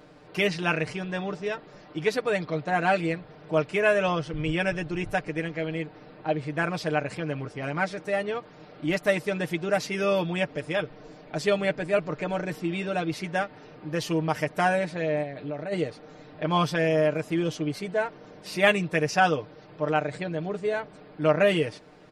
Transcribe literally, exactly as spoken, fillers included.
qué es la región de Murcia y qué se puede encontrar alguien, cualquiera de los millones de turistas que tienen que venir a visitarnos en la región de Murcia. Además, este año y esta edición de Fitur ha sido muy especial. Ha sido muy especial porque hemos recibido la visita de sus majestades eh, los reyes. Hemos eh, recibido su visita, se han interesado por la región de Murcia, los reyes